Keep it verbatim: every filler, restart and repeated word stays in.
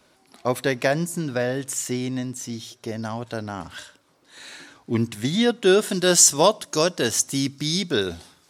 Auf der ganzen Welt sehnen sich genau danach. Und wir dürfen das Wort Gottes, die Bibel,